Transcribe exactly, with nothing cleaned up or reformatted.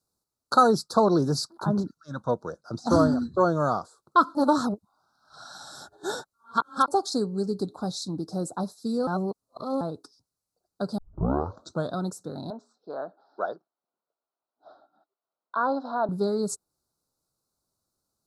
Kari's totally, this is completely I'm, inappropriate. I'm throwing, I'm throwing her off. That's actually a really good question because I feel like, okay, my own experience here. Right. I've had various